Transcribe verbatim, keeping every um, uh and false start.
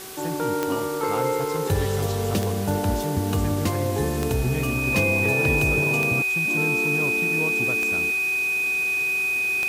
센트부터 만 사천칠백삼십삼 원 이십육 퍼센트 할인 후 구매 링크를 개설했어요. 춤추는 소녀 피규어 조각상